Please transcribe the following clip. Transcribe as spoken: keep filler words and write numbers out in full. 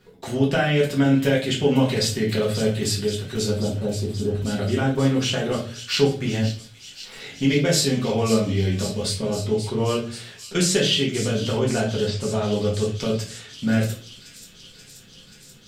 kvótáért mentek, és pont ma kezdték el a felkészülést a közvetlen felkészülők már a világbajnokságra, sok pihen. Mi még beszélünk a hollandiai tapasztalatokról. Összességében te hogy látod ezt a válogatottat, mert